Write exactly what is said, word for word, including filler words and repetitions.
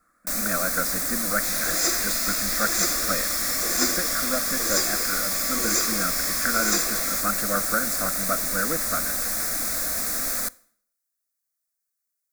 An email address I didn't recognize just with instructions to play it. It was a bit corrupted, but after a little bit of cleanup, it turned out it was just a bunch of our friends talking about the Blair Witch Project.